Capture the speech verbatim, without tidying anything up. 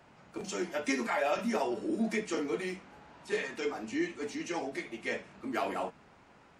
咁所以基督教有一啲又好激進嗰啲，即係對民主嘅主張好激烈嘅，咁又有。